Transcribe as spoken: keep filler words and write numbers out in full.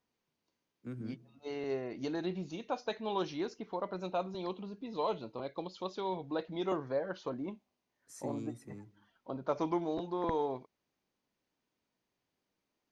E Uhum. ele, e ele revisita as tecnologias que foram apresentadas em outros episódios. Então é como se fosse o Black Mirror verso ali, onde, Sim, sim. onde tá todo mundo